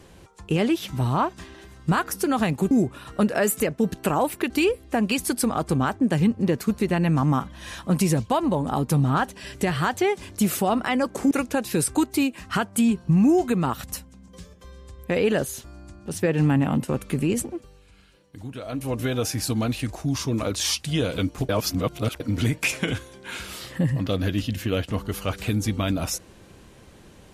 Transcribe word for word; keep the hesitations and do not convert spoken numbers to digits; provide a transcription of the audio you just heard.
Ehrlich wahr? Magst du noch ein Gut? Und als der Bub drauf geht, dann gehst du zum Automaten da hinten, der tut wie deine Mama. Und dieser Bonbonautomat, der hatte die Form einer Kuh, gedrückt hat fürs Gutti, hat die Mu gemacht. Herr Ehlers, was wäre denn meine Antwort gewesen? Eine gute Antwort wäre, dass sich so manche Kuh schon als Stier entpuppt auf den Blick. Und dann hätte ich ihn vielleicht noch gefragt, kennen Sie meinen Ast?